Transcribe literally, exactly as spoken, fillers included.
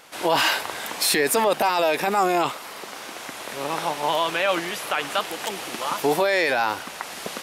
哇，雪这么大了，看到没有？哦，没有雨伞，你知道多痛苦啊？不会啦。